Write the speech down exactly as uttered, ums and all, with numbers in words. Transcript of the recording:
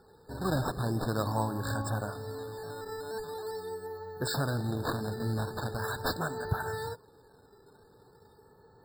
پر از پنجره های خطرم، اشارم میزنه این مرتبه حتما بپرم.